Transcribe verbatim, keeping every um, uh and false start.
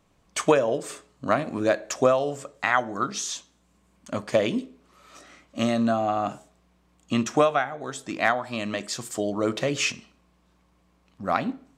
twelve, right? We've got twelve hours, okay? And uh, in twelve hours, the hour hand makes a full rotation, right?